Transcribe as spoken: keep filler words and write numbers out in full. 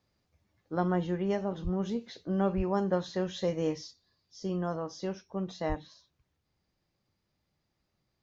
La majoria dels músics no viuen dels seus C Ds, sinó dels seus concerts.